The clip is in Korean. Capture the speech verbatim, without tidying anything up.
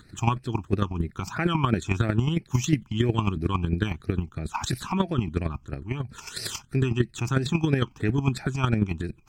종합적으로 보다 보니까 사 년 만에 재산이 구십이억 원으로 늘었는데, 그러니까 사십삼억 원이 늘어났더라고요. 근데 이제 재산 신고 내역 대부분 차지하는 게 이제